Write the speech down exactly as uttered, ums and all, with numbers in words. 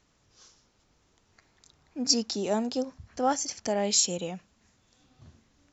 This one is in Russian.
дикий ангел двадцать вторая серия